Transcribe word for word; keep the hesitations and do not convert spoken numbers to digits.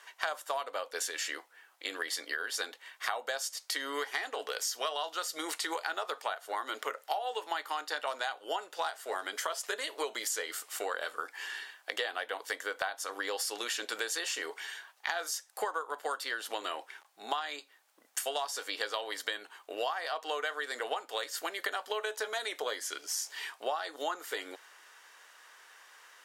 have thought about this issue in recent years and how best to handle this. Well, I'll just move to another platform and put all of my content on that one platform and trust that it will be safe forever. Again, I don't think that that's a real solution to this issue. As Corbett reporters will know, my philosophy has always been, why upload everything to one place when you can upload it to many places? Why one thing?